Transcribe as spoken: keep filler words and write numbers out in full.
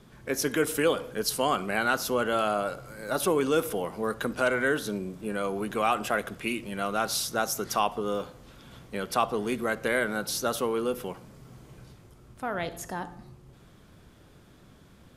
It's a good feeling. It's fun, man. That's what uh, that's what we live for. We're competitors, and you know we go out and try to compete. You know that's that's the top of the, you know, top of the league right there, and that's that's what we live for. Far right, Scott.